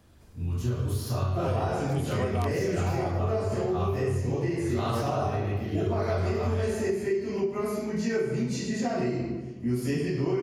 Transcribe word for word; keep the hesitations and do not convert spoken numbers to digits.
मुझे गुस्सा आता है कि जब Deus tem a coração condensada. O pagamento vai ser feito no próximo dia vinte de janeiro. E o servidor